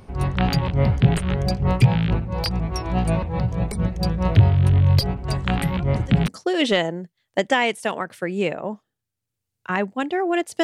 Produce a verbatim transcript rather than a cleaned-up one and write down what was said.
To the conclusion that diets don't work for you, I wonder what it's been